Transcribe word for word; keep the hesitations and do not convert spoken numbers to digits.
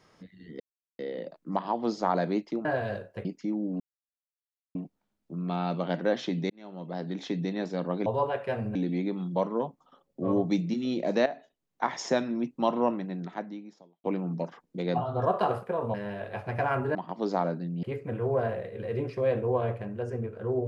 محافظ على بيتي وميتي، وما بغرقش الدنيا وما بهدلش الدنيا زي الراجل الموضوع ده كان اللي بيجي من بره، اه وبيديني اداء احسن مية مره من ان حد يجي يصلحه لي من بره بجد. انا جربت على فكره الم- آه، احنا كان عندنا محافظ على دنيتي. كيف من اللي هو القديم شويه، اللي هو كان لازم يبقى له